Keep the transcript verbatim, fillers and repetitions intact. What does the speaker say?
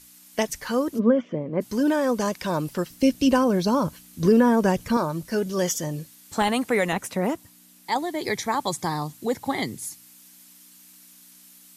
That's code LISTEN at Blue Nile dot com for fifty dollars off. Blue Nile dot com, code LISTEN. Planning for your next trip? Elevate your travel style with Quince.